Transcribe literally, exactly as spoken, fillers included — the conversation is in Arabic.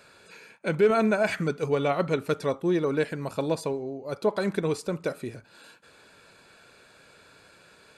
بما أن أحمد هو لاعبها لفترة طويلة وليحين ما خلصه، وأتوقع يمكن هو استمتع فيها،